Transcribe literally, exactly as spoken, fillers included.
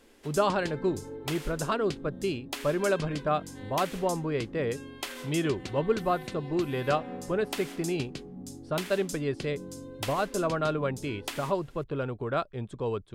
ఉదాహరణకు, మీ ప్రధాన ఉత్పత్తి పరిమళభరిత బాత్ బాంబు అయితే, మీరు బబుల్ బాత్ సబ్బు లేదా పునఃశక్తిని సంతరింపజేసే బాత్ లవణాలు వంటి సహ ఉత్పత్తులను కూడా ఎంచుకోవచ్చు.